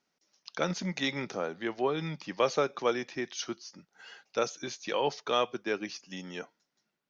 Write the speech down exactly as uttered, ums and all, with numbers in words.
Ganz im Gegenteil, wir wollen die Wasserqualität schützen, das ist die Aufgabe der Richtlinie.